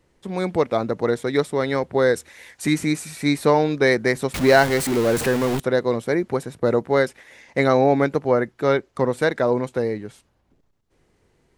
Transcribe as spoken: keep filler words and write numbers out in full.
Es muy importante, por eso yo sueño, pues, sí, sí, sí, sí, son de, de esos viajes y lugares que a mí me gustaría conocer y pues espero, pues, en algún momento poder co- conocer cada uno de ellos.